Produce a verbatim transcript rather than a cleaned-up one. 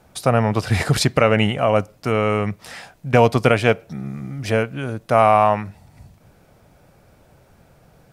Stane, mám to tady jako připravený, ale t, jde o to teda, že, že ta